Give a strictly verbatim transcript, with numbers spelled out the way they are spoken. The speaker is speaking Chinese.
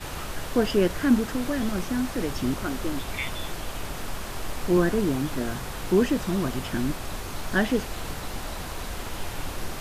或是看不出外貌相似的情况间。我的原则不是从我的成，而是